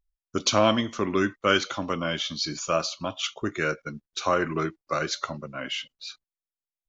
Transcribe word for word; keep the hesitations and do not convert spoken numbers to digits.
The timing for loop-based combinations is thus much quicker than toe-loop based combinations.